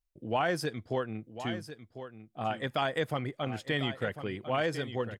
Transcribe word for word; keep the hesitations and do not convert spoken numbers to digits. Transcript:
Why is it important? Why to, is it important? To, uh, if I if I'm understanding uh, if you correctly, I, why is it important correctly, to